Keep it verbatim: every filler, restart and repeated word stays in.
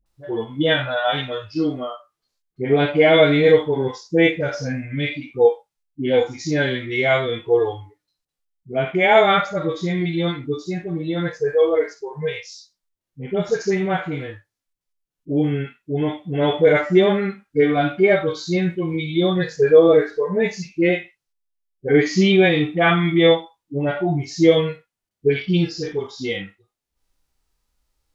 colombiana, Ayman Juma, que blanqueaba dinero por los Zetas en México y la oficina del enviado en Colombia. Blanqueaba hasta doscientos millones de dólares por mes. Entonces se imaginen un, uno, una operación que blanquea doscientos millones de dólares por mes y que recibe en cambio una comisión del quince por ciento.